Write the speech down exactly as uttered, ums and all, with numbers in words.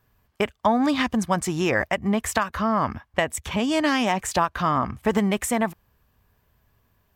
It only happens once a year at Knix dot com. That's K N I X dot com for the Knix anniversary.